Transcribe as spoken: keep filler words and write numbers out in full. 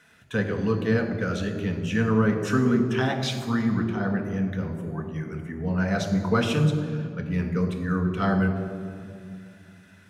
take a look at, because it can generate truly tax-free retirement income for you. And if you want to ask me questions, again, go to your retirement